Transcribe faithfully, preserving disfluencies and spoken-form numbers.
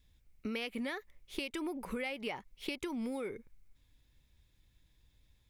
মেঘনা, সেইটো মোক ঘূৰাই দিয়া। সেইটো মোৰ।